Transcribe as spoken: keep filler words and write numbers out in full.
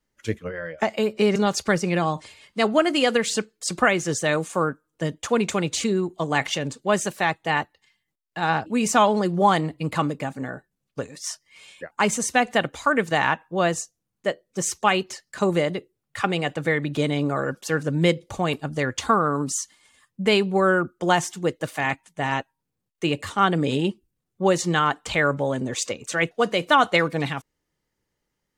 particular area. It is not surprising at all. Now, one of the other su- surprises, though, for the twenty twenty-two elections was the fact that uh, we saw only one incumbent governor lose. Yeah. I suspect that a part of that was that despite COVID coming at the very beginning or sort of the midpoint of their terms, they were blessed with the fact that the economy was not terrible in their states, right? What they thought they were going to have